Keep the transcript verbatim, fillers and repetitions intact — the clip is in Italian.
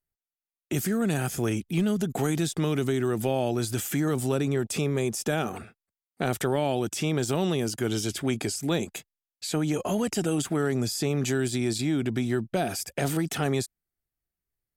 If you're an athlete, you know the greatest motivator of all is the fear of letting your teammates down. After all, a team is only as good as its weakest link. So you owe it to those wearing the same jersey as you to be your best every time you...